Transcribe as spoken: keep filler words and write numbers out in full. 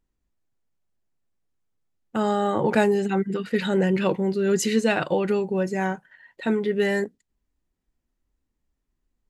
呃，我感觉咱们都非常难找工作，尤其是在欧洲国家，他们这边